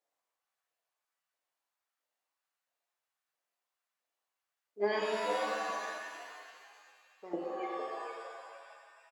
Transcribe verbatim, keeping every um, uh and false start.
Mm, entiendo.